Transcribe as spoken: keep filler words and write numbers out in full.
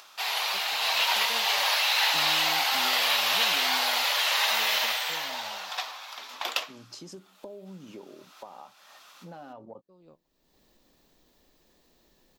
嗯，我认为呢，我的话，嗯，其实都有吧。那我都有。